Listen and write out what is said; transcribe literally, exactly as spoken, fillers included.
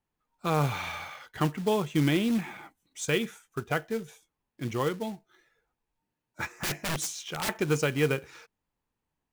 Uh, comfortable, humane, safe, protective, enjoyable? I'm shocked at this idea that